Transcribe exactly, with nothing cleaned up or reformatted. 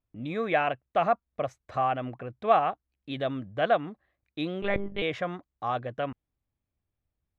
न्यूयार्क्तः प्रस्थानं कृत्वा इदं दलम् इङ्ग्लेण्ड्देशम् आगतम्।